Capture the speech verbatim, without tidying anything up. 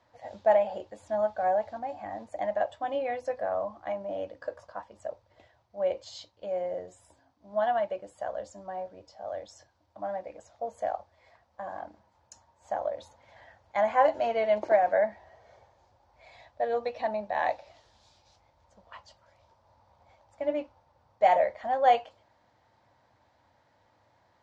but I hate the smell of garlic on my hands. And about twenty years ago, I made Cook's Coffee Soap, which is one of my biggest sellers in my retailers, one of my biggest wholesale um, sellers. And I haven't made it in forever, but it'll be coming back. So watch for it. It's going to be better, kind of like